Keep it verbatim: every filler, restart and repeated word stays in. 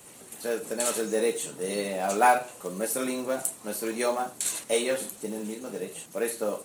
Entonces tenemos el derecho de hablar con nuestra lengua, nuestro idioma, ellos tienen el mismo derecho. Por esto